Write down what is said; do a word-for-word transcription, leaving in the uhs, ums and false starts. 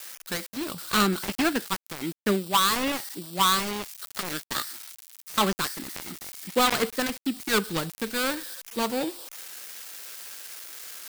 Great for you. Um, I do have a question. So why, why higher fat? How is that going to benefit? Well, it's going to keep your blood sugar level